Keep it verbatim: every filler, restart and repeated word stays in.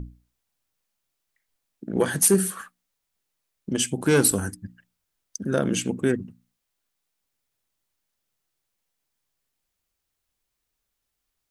واحد صفر. مش مقياس واحد صفر. لا مش مقياس.